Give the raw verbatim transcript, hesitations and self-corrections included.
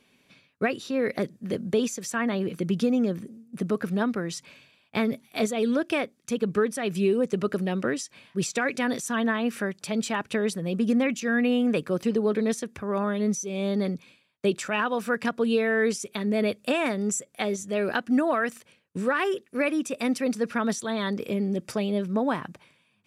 right here at the base of Sinai, at the beginning of the book of Numbers. And as I look at, take a bird's eye view at the book of Numbers, we start down at Sinai for ten chapters, and they begin their journey. They go through the wilderness of Paran and Zin, and they travel for a couple years, and then it ends as they're up north, right ready to enter into the promised land in the plain of Moab.